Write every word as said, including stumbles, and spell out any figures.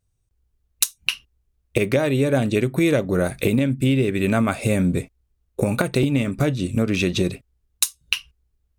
Egaari y'erangi erikwiragura eine emipiira ebiri n'amahembe kwonka teine empagi n'orujegyere.